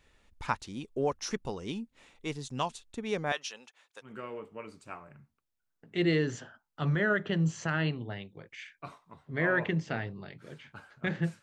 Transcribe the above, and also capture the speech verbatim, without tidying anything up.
Patti or Tripoli, it is not to be imagined that... I'm going to go with what is Italian? It is American Sign Language. Oh, American oh. Sign Language.